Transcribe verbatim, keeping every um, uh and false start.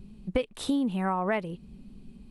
A bit keen here already.